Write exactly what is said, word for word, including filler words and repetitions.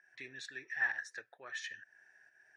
continuously asked the question.